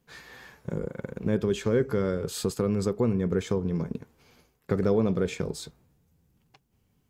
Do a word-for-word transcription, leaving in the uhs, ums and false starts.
на этого человека со стороны закона не обращал внимания, когда он обращался.